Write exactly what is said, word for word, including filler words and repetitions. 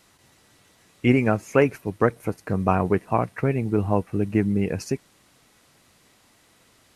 Eating out flakes for breakfast combined with hard training will hopefully give me a six